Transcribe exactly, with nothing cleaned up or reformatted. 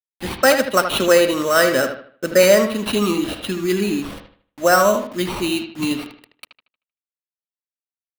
Despite a fluctuating lineup, the band continues to release well-received music.